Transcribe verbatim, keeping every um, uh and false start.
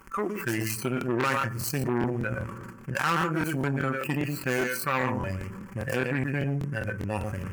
coat tree stood at the right of the single window, and out of this window Kitty stared solemnly at everything and at nothing.